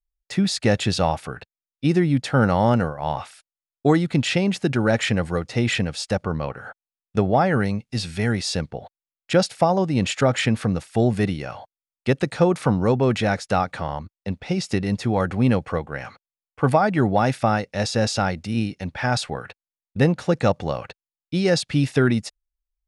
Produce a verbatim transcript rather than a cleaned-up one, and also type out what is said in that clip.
Two sketches offered. Either you turn on or off, or you can change the direction of rotation of stepper motor. The wiring is very simple. Just follow the instruction from the full video. Get the code from robojax dot com and paste it into Arduino program. Provide your Wi-Fi S S I D and password. Then click Upload. E S P thirty-two